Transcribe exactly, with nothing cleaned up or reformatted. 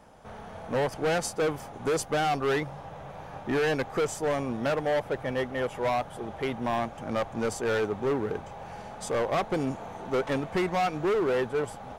Northwest of this boundary, you're in the crystalline, metamorphic, and igneous rocks of the Piedmont, and up in this area, the Blue Ridge. So up in the, in the Piedmont and Blue Ridge, there's